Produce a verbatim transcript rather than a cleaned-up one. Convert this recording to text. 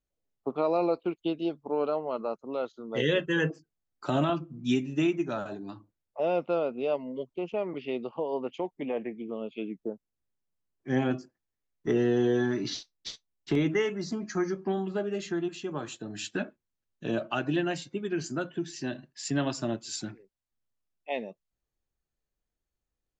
Fıkralarla Türkiye diye bir program vardı, hatırlarsın belki. Evet, evet. Kanal yedideydi galiba. Evet evet, ya muhteşem bir şeydi o da, çok gülerdik biz ona çocukken. Evet. Ee, ş- Şeyde bizim çocukluğumuzda bir de şöyle bir şey başlamıştı. Ee, Adile Naşit'i bilirsin de Türk sine- sinema sanatçısı. Aynen.